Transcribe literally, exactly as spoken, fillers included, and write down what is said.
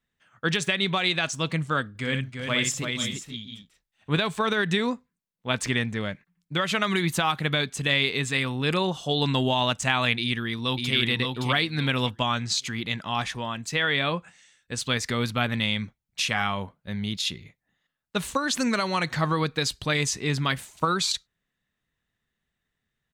or just anybody that's looking for a good, good place, place, to, place to eat. Without further ado, let's get into it. The restaurant I'm going to be talking about today is a little hole-in-the-wall Italian eatery located, eatery located right in the middle of Bond Street in Oshawa, Ontario. This place goes by the name Ciao Amici. The first thing that I want to cover with this place is my first